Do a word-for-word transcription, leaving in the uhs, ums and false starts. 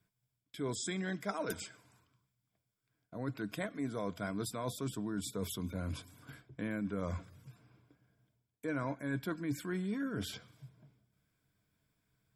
till a senior in college. I went to camp meetings all the time, listen to all sorts of weird stuff sometimes. And, uh, you know, and it took me three years